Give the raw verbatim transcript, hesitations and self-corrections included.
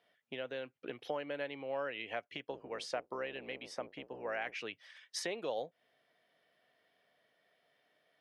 you know, the employment anymore. You have people who are separated, maybe some people who are actually single.